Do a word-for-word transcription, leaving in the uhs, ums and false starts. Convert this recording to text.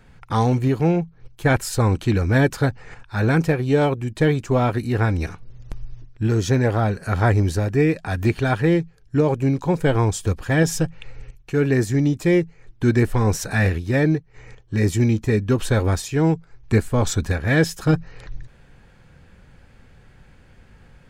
à environ quatre cents kilomètres à l'intérieur du territoire iranien. Le général Rahimzadeh a déclaré lors d'une conférence de presse que les unités de défense aérienne, les unités d'observation des forces terrestres